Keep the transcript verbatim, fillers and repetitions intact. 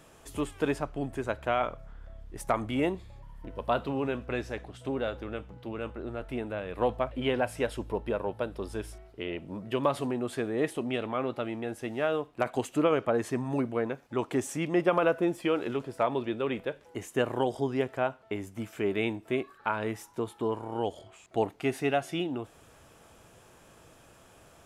Estos tres apuntes acá están bien. Mi papá tuvo una empresa de costura, tuvo una, tuvo una, una tienda de ropa y él hacía su propia ropa, entonces eh, yo más o menos sé de esto. Mi hermano también me ha enseñado. La costura me parece muy buena. Lo que sí me llama la atención es lo que estábamos viendo ahorita. Este rojo de acá es diferente a estos dos rojos. ¿Por qué será así? No